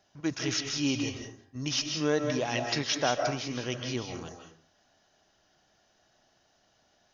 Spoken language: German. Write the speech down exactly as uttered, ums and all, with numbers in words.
betrifft jeden, nicht nur die einzelstaatlichen Regierungen.